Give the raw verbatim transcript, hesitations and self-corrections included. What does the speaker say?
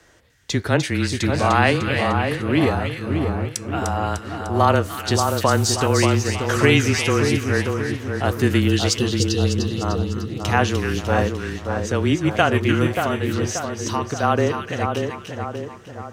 Two countries, Two Dubai countries, and Korea. Korea. Uh, a lot of just lot fun of stories and stories, crazy stories you've heard uh, through the years, just listening um, casually. But so we, we thought it'd be really fun to just talk about it.